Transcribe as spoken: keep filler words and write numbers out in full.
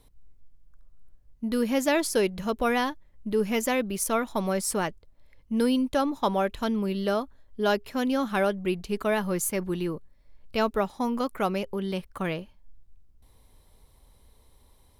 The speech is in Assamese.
দুহেজাৰ চৈধ্য পৰা দুহেজাৰ বিছৰ সময়ছোৱাত ন্যূনতম সমৰ্থন মূল্য লক্ষণীয় হাৰত বৃদ্ধি কৰা হৈছে বুলিও তেওঁ প্ৰসংগক্ৰমে উল্লেখ কৰে।